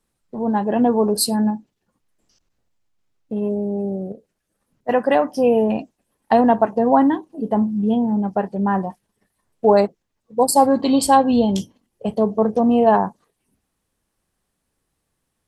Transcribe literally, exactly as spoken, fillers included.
Hubo una gran evolución, eh, pero creo que hay una parte buena y también hay una parte mala. Pues vos sabés utilizar bien esta oportunidad